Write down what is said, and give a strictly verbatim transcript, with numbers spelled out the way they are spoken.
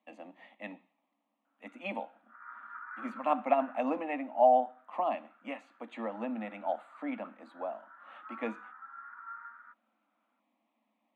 and it's evil. Because, but I'm, but I'm eliminating all crime. Yes, but you're eliminating all freedom as well. Because